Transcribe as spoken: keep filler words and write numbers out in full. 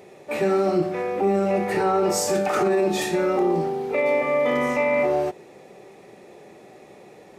Come inconsequential.